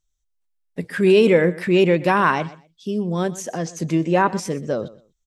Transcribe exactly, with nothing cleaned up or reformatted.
The creator, creator God, he wants us to do the opposite of those.